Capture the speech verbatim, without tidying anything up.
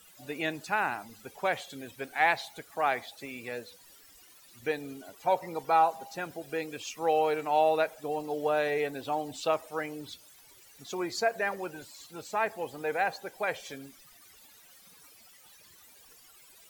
the end times. The question has been asked to Christ. He has been talking about the temple being destroyed and all that going away and His own sufferings. And so He sat down with His disciples and they've asked the question,